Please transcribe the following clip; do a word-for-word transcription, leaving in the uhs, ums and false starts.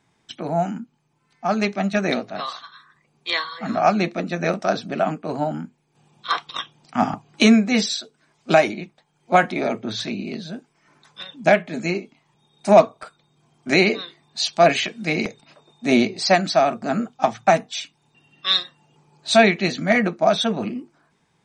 to whom? All the Panchadevatas. Oh. Yeah, yeah. And all the Panchadevatas belong to whom? Atman. Uh, in this light, what you have to see is mm. that the tvak, the mm. sparsh, the, the sense organ of touch. Mm. So it is made possible